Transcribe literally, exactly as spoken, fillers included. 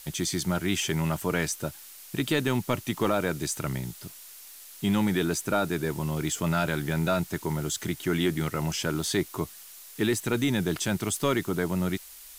e ci si smarrisce in una foresta richiede un particolare addestramento. I nomi delle strade devono risuonare al viandante come lo scricchiolio di un ramoscello secco e le stradine del centro storico devono